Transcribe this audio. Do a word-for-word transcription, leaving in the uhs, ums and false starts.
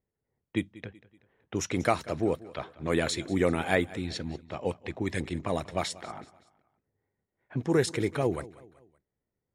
Tyttö, tuskin kahta vuotta, nojasi ujona äitiinsä, mutta otti kuitenkin palat vastaan. Hän pureskeli kauan.